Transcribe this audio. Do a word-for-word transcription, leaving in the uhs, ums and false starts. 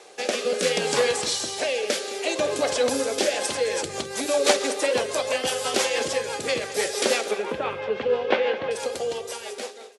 Ain't no damn risk. Hey, ain't no question who the best is. You don't like this, stay the fuck out of my way. Shit, pimp it. Never the stop, there's always been some more.